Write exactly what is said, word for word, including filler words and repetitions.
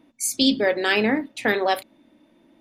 Speedbird Niner, turn left.